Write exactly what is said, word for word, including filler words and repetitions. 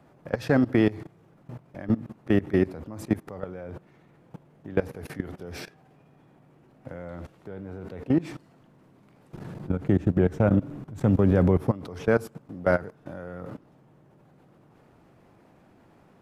es em pé, em pé pé, tehát masszív paralel, illetve fürtös környezetek is. Ez a későbbiek szempontjából fontos lesz, bár